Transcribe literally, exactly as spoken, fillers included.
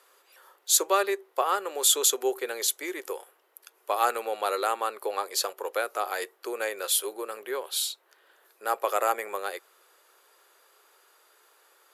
Subalit, paano mo susubukin ang Espiritu? Paano mo malalaman kung ang isang propeta ay tunay na sugo ng Diyos? Napakaraming mga